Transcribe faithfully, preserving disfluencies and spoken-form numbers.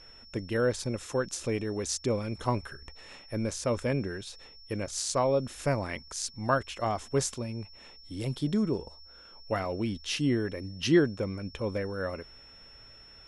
The garrison of Fort Slater was still unconquered, and the South Enders, in a solid phalanx, marched off whistling Yankee Doodle, while we cheered and jeered them until they were out of